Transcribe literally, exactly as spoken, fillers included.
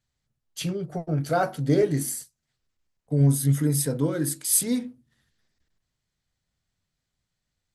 tinha um contrato deles com os influenciadores que se